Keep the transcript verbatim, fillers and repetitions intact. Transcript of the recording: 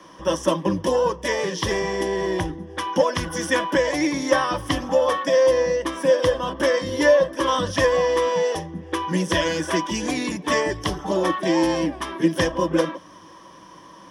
Ensemble protéger. Politicien pays a fin beauté. C'est dans pays étranger. Misère et insécurité tout côté. Une fait problème.